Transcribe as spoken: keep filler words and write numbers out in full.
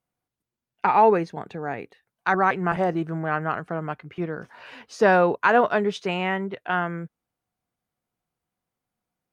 I always want to write. I write in my head even when I'm not in front of my computer. So I don't understand um